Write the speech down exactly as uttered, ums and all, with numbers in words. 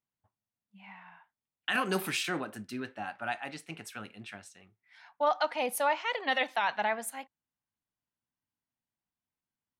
Yeah. I don't know for sure what to do with that, but I, I just think it's really interesting. Well, okay, so I had another thought that I was like,